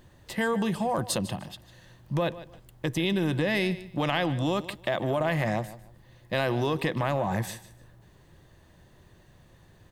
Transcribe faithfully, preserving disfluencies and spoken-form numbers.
terribly hard sometimes. But at the end of the day, when I look at what I have and I look at my life,